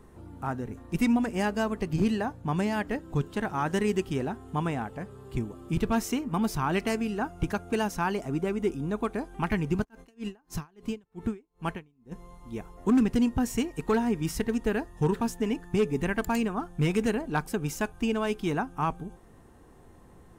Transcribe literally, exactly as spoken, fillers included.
ආදරේ. ඉතින් මම එයා ගාවට ගිහිල්ලා මම යාට කොච්චර ආදරේද කියලා මම යාට කිව්වා. ඊට පස්සේ මම සාලෙට ඇවිල්ලා ටිකක් වෙලා සාලේ ඇවිද ඇවිද ඉන්නකොට මට නිදිමතක් ඇවිල්ලා සාලේ තියෙන පුටුවේ මට නිින්ද ගියා. ඔන්න මෙතනින් පස්සේ එකොළහයි විස්සට විතර හොරු පස් දෙනෙක් මේ ගෙදරට පයින්නවා. මේ ගෙදර ලක්ෂ විස්සක් තියෙනවයි කියලා ආපු